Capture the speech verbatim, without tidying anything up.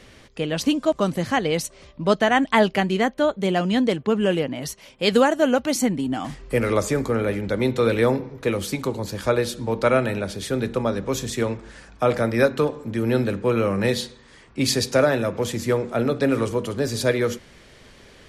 que los cinco concejales votarán al candidato de la Unión del Pueblo leonés, Eduardo López Sendino. En relación con el Ayuntamiento de León, que los cinco concejales votarán en la sesión de toma de posesión al candidato de Unión del Pueblo leonés y se estará en la oposición al no tener los votos necesarios